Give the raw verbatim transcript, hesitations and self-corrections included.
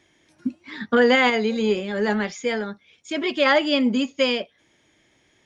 Hola Lili, hola Marcelo. Siempre que alguien dice